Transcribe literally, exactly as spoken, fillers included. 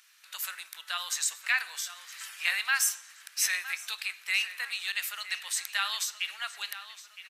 fueron imputados esos cargos y además se detectó que treinta millones fueron depositados en una cuenta